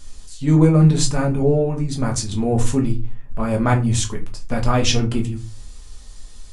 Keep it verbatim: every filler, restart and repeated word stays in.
You will understand all these matters more fully by a manuscript that I shall give you.